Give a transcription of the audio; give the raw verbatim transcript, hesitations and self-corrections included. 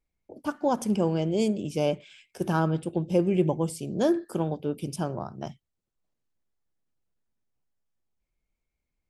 타코 같은 경우에는 이제 그 다음에 조금 배불리 먹을 수 있는 그런 것도 괜찮은 것 같네.